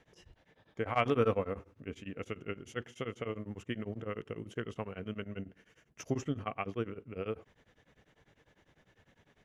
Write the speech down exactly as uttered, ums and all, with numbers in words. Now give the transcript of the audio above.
Det har aldrig været højere, vil jeg sige. Altså, så, så, så er der måske nogen, der, der udtaler sig om andet, men, men truslen har aldrig været